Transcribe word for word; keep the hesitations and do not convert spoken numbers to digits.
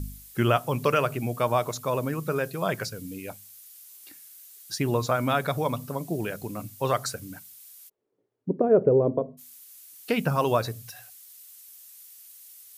kyllä on todellakin mukavaa, koska olemme jutelleet jo aikaisemmin ja silloin saimme aika huomattavan kuulijakunnan osaksemme. Mutta ajatellaanpa, keitä haluaisit